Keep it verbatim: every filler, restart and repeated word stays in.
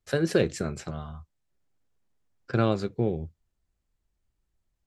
센스가 있진 않잖아. 그래가지고